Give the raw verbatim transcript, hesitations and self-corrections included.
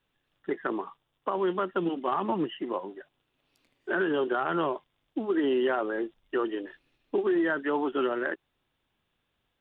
ကိစ္စမှာပါဝင်ပတ်သက်မှုဘာမှမရှိပါဘူးဗျအဲ့ဒါကြောင့်ဒါကတော့ဥပဒေရပဲပြောခြင်းတယ်ဥပဒေရပြောဖို့ဆိုတော့လည်း